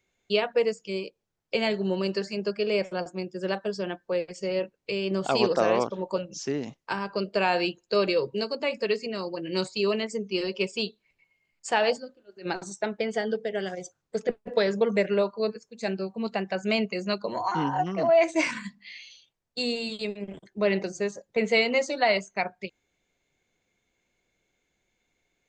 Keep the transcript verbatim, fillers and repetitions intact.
pero es que en algún momento siento que leer las mentes de la persona puede ser eh, nocivo, ¿sabes? Agotador. Como con, Sí, ah, contradictorio, no contradictorio, sino, bueno, nocivo en el sentido de que sí, sabes lo que los demás están pensando, pero a la vez, pues te puedes volver loco escuchando como tantas mentes, ¿no? Como, ah, ¿qué ujú, voy a hacer? Y mm, bueno, entonces pensé en eso y la descarté.